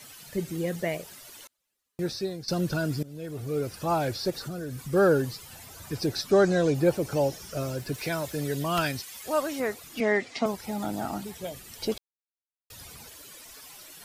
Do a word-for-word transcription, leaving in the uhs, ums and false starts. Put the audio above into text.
Padilla Bay. You're seeing sometimes in the neighborhood of five, six hundred birds. It's extraordinarily difficult uh, to count in your minds. What was your, your total count on that one? Two ten. Two